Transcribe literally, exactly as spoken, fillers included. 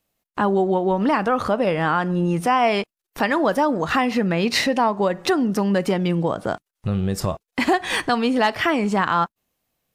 哎，我我我们俩都是河北人啊，你你在，反正我在武汉是没吃到过正宗的煎饼果子。嗯，没错。那我们一起来看一下啊，